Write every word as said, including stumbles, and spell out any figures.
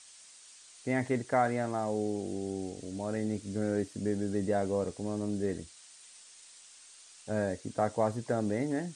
Tem aquele carinha lá, o, o Moreninho que ganhou esse B B B de agora, como é o nome dele? É, que tá quase também, né?